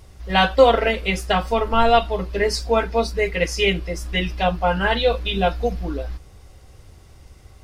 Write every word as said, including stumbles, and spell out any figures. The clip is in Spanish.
La torre está formada por tres cuerpos decrecientes del campanario y la cúpula.